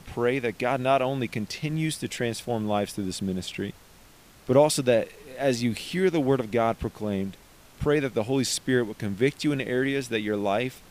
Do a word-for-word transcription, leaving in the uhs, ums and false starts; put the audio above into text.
pray that God not only continues to transform lives through this ministry, but also that as you hear the word of God proclaimed, pray that the Holy Spirit will convict you in areas that your life